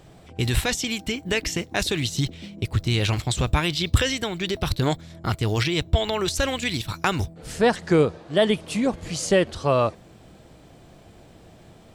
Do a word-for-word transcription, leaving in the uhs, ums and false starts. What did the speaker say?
et de facilité d'accès à celui-ci. Écoutez Jean-François Parigi, président du département, interrogé pendant le Salon du Livre à Meaux. Faire que la lecture puisse être